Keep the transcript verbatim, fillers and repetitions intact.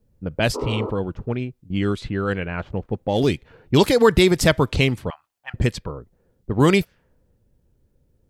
and the best team for over twenty years here in the National Football League. You look at where David Tepper came from in Pittsburgh. The Rooney